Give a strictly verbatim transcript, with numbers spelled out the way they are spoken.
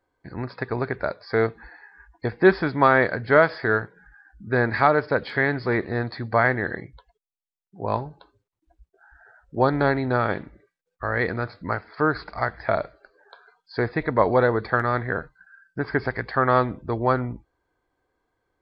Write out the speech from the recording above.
And let's take a look at that. So if this is my address here, then how does that translate into binary? Well, one ninety-nine. Alright, and that's my first octet. So think about what I would turn on here. In this case, I could turn on the one